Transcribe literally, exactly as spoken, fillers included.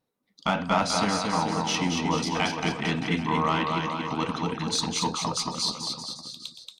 At Vassar College, she was active in a variety of political and social causes.